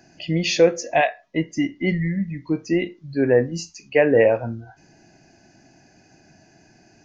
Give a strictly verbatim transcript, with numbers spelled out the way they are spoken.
Kmichot a été élu du côté de la liste Galerne.